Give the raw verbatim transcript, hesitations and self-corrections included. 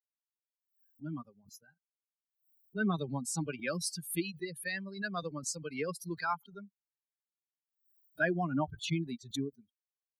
No mother wants that. No mother wants somebody else to feed their family. No mother wants somebody else to look after them. They want an opportunity to do it